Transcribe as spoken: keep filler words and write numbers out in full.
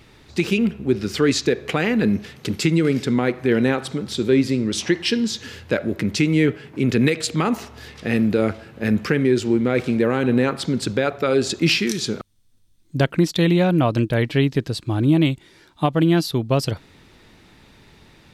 Sticking with the three-step plan and continuing to make their announcements of easing restrictions, that will continue into next month, and uh, and premiers will be making their own announcements about those issues. ਦੱਖਣੀ Australia, Northern territory ਤੇ Tasmania ਨੇ ਆਪਣੀਆਂ ਸੂਬਾ sir